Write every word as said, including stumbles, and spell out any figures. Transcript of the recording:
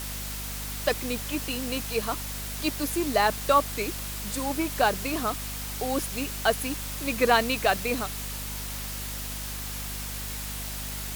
ਤਕਨੀਕੀ ਟੀਮ ਨੇ ਕਿਹਾ ਕੀ ਤੁਸੀਂ ਲੈਪਟਾਪ 'ਤੇ ਜੋ ਵੀ ਕਰਦੇ ਹਾਂ ਉਸ ਦੀ ਅਸੀਂ ਨਿਗਰਾਨੀ ਕਰਦੇ ਹਾਂ।